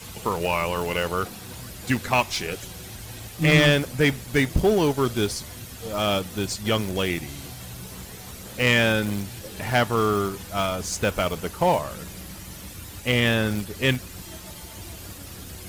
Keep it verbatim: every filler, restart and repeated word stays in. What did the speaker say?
for a while or whatever, do cop shit, mm-hmm. and they they pull over this uh, this young lady and have her uh, step out of the car, and and